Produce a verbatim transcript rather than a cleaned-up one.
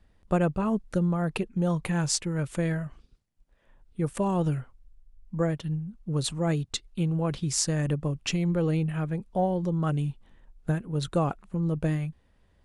But about the Market Milcaster affair, your father, Breton, was right in what he said about Chamberlain having all the money that was got from the bank.